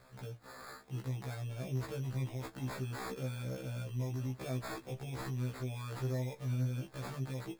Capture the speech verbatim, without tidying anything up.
de, die zijn daar in de President Hospices uh, uh, mobiliteitsoplossingen voor, vooral uh,